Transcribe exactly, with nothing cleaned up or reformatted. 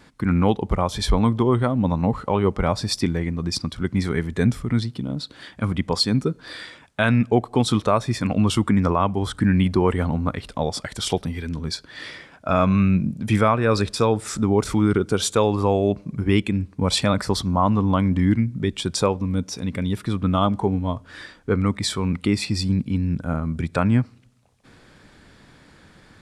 kunnen noodoperaties wel nog doorgaan, maar dan nog al je operaties stilleggen. Dat is natuurlijk niet zo evident voor een ziekenhuis en voor die patiënten. En ook consultaties en onderzoeken in de labo's kunnen niet doorgaan, omdat echt alles achter slot en grendel is. Um, Vivalia zegt zelf, de woordvoerder, het herstel zal weken, waarschijnlijk zelfs maandenlang duren. Beetje hetzelfde met, en ik kan niet even op de naam komen, maar we hebben ook eens zo'n case gezien in uh, Brittannië.